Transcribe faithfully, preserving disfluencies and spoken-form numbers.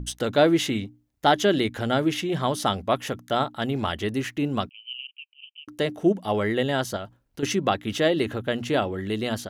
पुस्तकाविशीं, ताच्या लेखनाविशीं हांव सांगपाक शकतां आनी म्हाजे दिश्टीन म्हाका तें खूब आवडलेलें आसा, तशीं बाकीच्याय लेखकांचीं आवडलेलीं आसा.